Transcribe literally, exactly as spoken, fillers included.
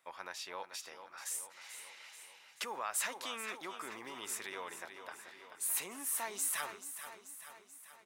お話をしています。今日は最近よく耳にするようになった繊細さん